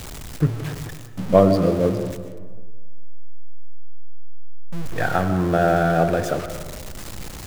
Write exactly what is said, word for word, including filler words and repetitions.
بهزر بهزر يا عم، الله يسامحك.